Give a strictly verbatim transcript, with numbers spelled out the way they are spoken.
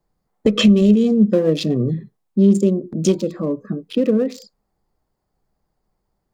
The Canadian version, using digital computers,